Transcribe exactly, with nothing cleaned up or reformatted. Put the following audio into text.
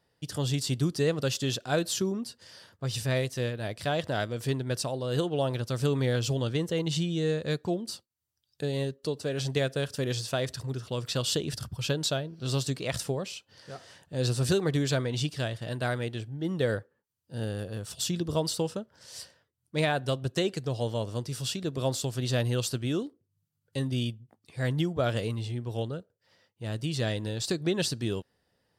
die transitie doet. Hè? Want als je dus uitzoomt, wat je feiten nou, krijgt. Nou, we vinden met z'n allen heel belangrijk dat er veel meer zon- en windenergie uh, komt. Uh, tot twintig dertig, twintig vijftig moet het geloof ik zelfs zeventig procent zijn. Dus dat is natuurlijk echt fors. Ja. Uh, dus dat we veel meer duurzame energie krijgen en daarmee dus minder uh, fossiele brandstoffen. Maar ja, dat betekent nogal wat, want die fossiele brandstoffen die zijn heel stabiel. En die hernieuwbare energiebronnen, ja, die zijn een stuk minder stabiel.